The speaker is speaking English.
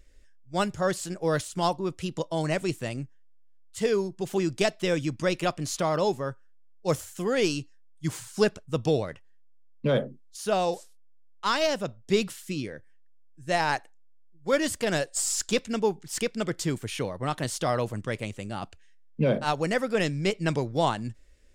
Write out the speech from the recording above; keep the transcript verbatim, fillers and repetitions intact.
one person or a small group of people own everything. Two, before you get there, you break it up and start over. Or three, you flip the board. Right. So I have a big fear that we're just going to skip number skip number two for sure. We're not going to start over and break anything up. Right. Uh, we're never going to admit number one.